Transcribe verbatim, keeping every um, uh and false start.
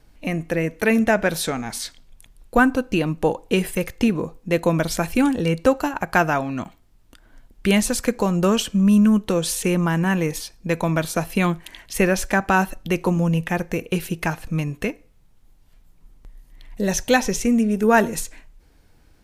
entre treinta personas. ¿Cuánto tiempo efectivo de conversación le toca a cada uno? ¿Piensas que con dos minutos semanales de conversación serás capaz de comunicarte eficazmente? Las clases individuales